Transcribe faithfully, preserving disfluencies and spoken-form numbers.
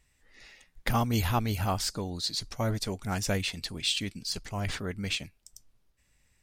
Kamehameha Schools is a private organization to which students apply for admission.